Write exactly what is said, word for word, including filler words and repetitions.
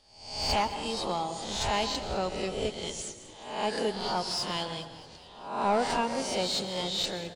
Tapped these walls and tried to probe their thickness. I couldn't help smiling. Our conversation then turned